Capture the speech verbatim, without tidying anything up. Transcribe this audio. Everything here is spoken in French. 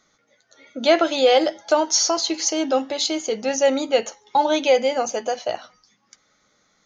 Gabriel tente sans succès d'empêcher ses deux amis d'être embrigadés dans cette affaire.